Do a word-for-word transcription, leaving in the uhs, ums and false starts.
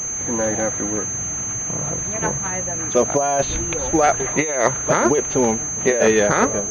Tonight after work. Uh, so flash, slap, yeah, huh? Whip to him. Yeah, yeah. Huh? Okay.